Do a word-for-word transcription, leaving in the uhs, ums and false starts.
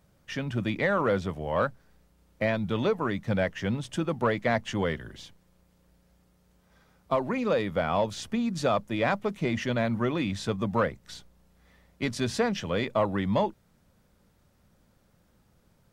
to the air reservoir and delivery connections to the brake actuators. A relay valve speeds up the application and release of the brakes. It's essentially a remote